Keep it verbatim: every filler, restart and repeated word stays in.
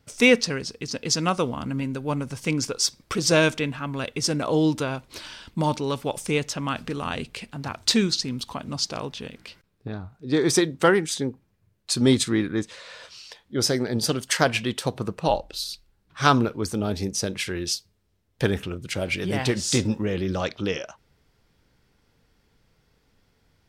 Theatre is, is is another one. I mean, the one of the things that's preserved in Hamlet is an older model of what theatre might be like, and that too seems quite nostalgic. Yeah, it's very interesting to me to read it. Is you're saying that in sort of tragedy top of the pops, Hamlet was the nineteenth century's pinnacle of the tragedy, and yes. They didn't really like Lear.